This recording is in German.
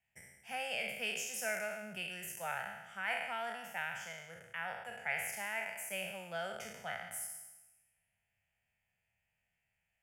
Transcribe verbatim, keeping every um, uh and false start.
Hey, it's Paige DeSorbo from Giggly Squad. High quality fashion without the price tag. Say hello to Quince.